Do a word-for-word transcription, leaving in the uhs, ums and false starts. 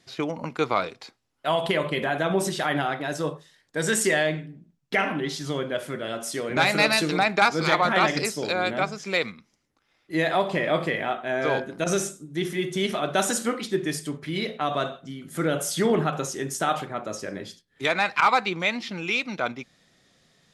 und Gewalt. Okay, okay, da, da muss ich einhaken. Also, das ist ja gar nicht so in der Föderation. In nein, der Föderation nein, nein, nein, das, ja aber das gezwungen, ist, äh, ne? Das ist Lem. Ja, okay, okay, ja, äh, so. Das ist definitiv, das ist wirklich eine Dystopie, aber die Föderation hat das, in Star Trek hat das ja nicht. Ja, nein, aber die Menschen leben dann, die